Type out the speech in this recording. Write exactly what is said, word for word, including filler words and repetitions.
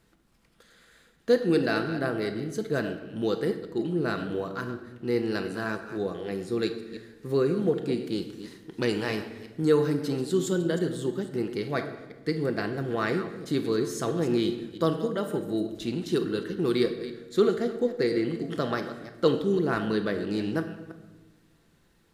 Tết Nguyên đán đang đến rất gần, mùa Tết cũng là mùa ăn nên làm ra của ngành du lịch. Với một kỳ nghỉ bảy ngày, nhiều hành trình du xuân đã được du khách lên kế hoạch. Tết Nguyên đán năm ngoái, chỉ với sáu ngày nghỉ, toàn quốc đã phục vụ chín triệu lượt khách nội địa. Số lượng khách quốc tế đến cũng tăng mạnh, tổng thu là mười bảy nghìn năm